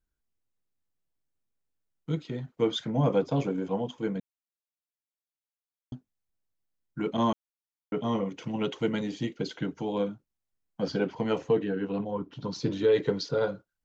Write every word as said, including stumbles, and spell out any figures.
OK. Ouais, parce que moi, Avatar, je l'avais vraiment trouvé magn le un le un, heu, tout le monde l'a trouvé magnifique parce que pour, heu, bah, c'est la première fois qu'il y avait vraiment, heu, tout en C G I comme ça.